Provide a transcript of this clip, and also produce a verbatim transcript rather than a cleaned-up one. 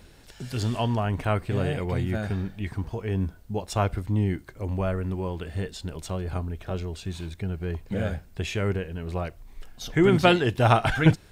There's an online calculator yeah, where you uh, can you can put in what type of nuke and where in the world it hits, and it'll tell you how many casualties it's going to be. Yeah, they showed it, and it was like, so who invented it, that? Brings